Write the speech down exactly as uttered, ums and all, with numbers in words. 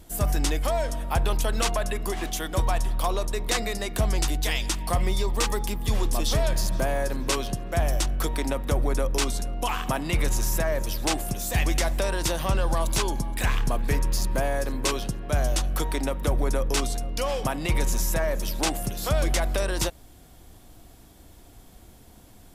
Something nigga, hey. I don't trust nobody, grip the trigger. Nobody call up the gang and they come and get gang. Cry me a river, give you a tissue. My bitch is bad and bullshit, bad. Cooking up dope with a Uzi. My niggas are savage, ruthless. Savage. We got thirties and hundred rounds too. My bitch is bad and bullshit, bad. Cooking up dope with a Uzi. My niggas are savage, ruthless. Hey. We got thirties and